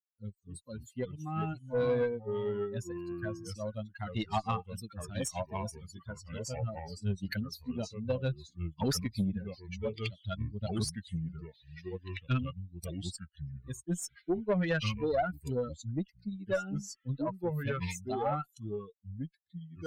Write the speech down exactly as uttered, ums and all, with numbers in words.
äh, Fußballfirma äh, erste F C Kaiserslautern K G A A, also das heißt, der erste F C Kaiserslautern hat äh, wie ganz viele andere ausgegliedert. Dann wurde ausgegliedert. Ähm, es ist ungeheuer schwer für Mitglieder und auch für Fans da, für Mitglieder